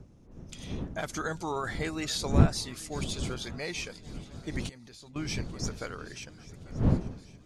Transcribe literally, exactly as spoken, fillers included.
After Emperor Haile Selassie forced his resignation, he became disillusioned with the Federation.